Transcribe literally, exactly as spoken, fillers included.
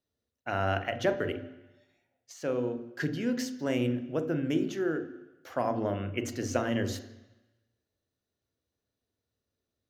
uh, at Jeopardy. So could you explain what the major problem its designers